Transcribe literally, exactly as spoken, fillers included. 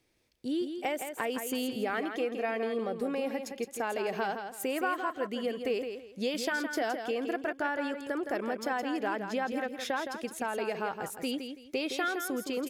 E S I C यानि केन्द्राणि मधुमेह चिकित्सालयः सेवाः प्रदीयन्ते येषां च केन्द्रप्रकारयुक्तं कर्मचारी राज्याभिरक्षा चिकित्सालयः अस्ति तेषां सूचीं